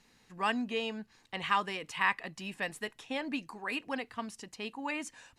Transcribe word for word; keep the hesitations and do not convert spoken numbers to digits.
run game and how they attack a defense that can be great when it comes to takeaways,